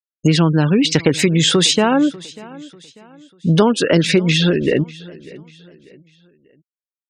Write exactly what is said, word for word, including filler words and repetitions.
des gens de la rue, c'est-à-dire qu'elle fait du social, dans le, elle fait du,